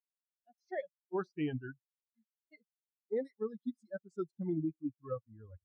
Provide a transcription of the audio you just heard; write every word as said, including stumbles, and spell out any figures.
That's true. Or standard. And it really keeps the episodes coming weekly throughout the year like